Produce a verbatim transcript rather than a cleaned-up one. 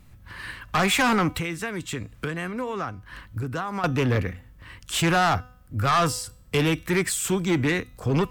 Ayşe Hanım teyzem için önemli olan gıda maddeleri, kira, gaz, elektrik, su gibi konut